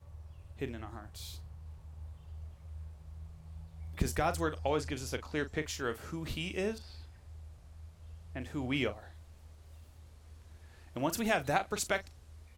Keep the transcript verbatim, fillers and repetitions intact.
hidden in our hearts. Because God's word always gives us a clear picture of who he is and who we are. And once we have that perspective,